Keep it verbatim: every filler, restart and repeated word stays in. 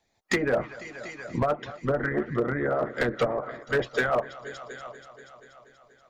Tira, bat berri berria eta bestea.